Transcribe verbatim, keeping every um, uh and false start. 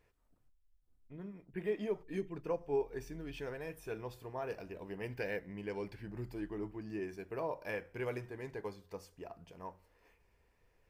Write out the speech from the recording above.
Non- perché io, io purtroppo, essendo vicino a Venezia, il nostro mare, al di là- ovviamente è mille volte più brutto di quello pugliese, però è prevalentemente quasi tutta spiaggia, no?